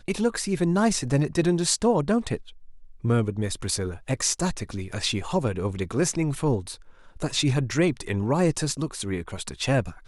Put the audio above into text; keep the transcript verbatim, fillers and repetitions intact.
It looks even nicer than it did in the store, don't it?" murmured Miss Priscilla ecstatically as she hovered over the glistening folds that she had draped in riotous luxury across the chairback.